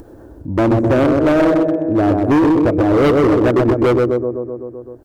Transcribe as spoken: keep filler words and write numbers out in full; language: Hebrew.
בניסיון שלהם להבין את הבעיות של אותה בנגד